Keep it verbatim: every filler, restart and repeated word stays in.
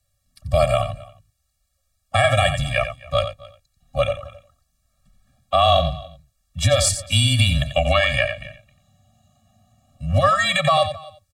But um, I have an idea, but whatever. Um, just eating away at me. Worried about